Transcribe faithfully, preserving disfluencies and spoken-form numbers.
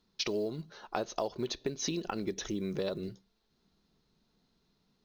Strom als auch mit Benzin angetrieben werden.